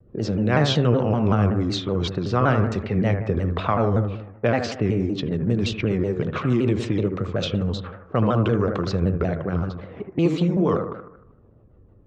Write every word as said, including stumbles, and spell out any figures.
is a national online resource designed to connect and empower backstage and administrative and creative theater professionals from underrepresented backgrounds. If you work